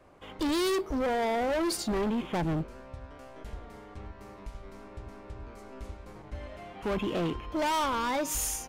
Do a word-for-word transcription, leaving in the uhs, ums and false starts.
equals ninety-seven. forty-eight plus